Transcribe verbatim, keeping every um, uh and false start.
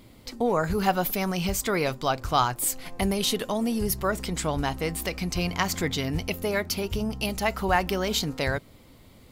or who have a family history of blood clots, and they should only use birth control methods that contain estrogen if they are taking anticoagulation therapy.